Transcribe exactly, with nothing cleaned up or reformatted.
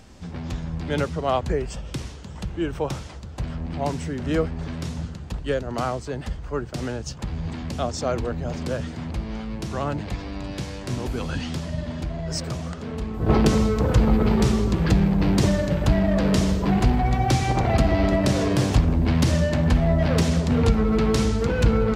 minute per mile pace. Beautiful palm tree view. Getting our miles in, forty-five minutes outside workout today. Run and mobility. Let's go.